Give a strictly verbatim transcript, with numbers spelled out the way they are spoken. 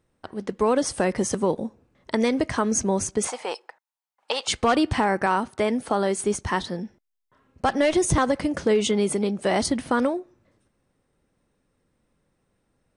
with the broadest focus of all, and then becomes more specific. Each body paragraph then follows this pattern. But notice how the conclusion is an inverted funnel?